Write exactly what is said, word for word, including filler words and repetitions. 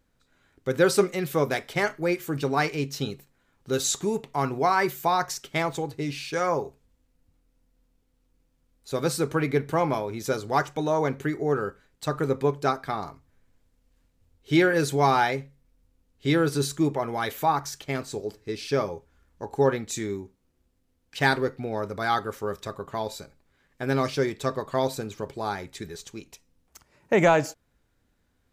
But there's some info that can't wait for July eighteenth. The scoop on why Fox canceled his show. So this is a pretty good promo. He says, watch below and pre-order Tucker the Book dot com. Here is why. Here is the scoop on why Fox canceled his show, according to Chadwick Moore, the biographer of Tucker Carlson. And then I'll show you Tucker Carlson's reply to this tweet. Hey, guys.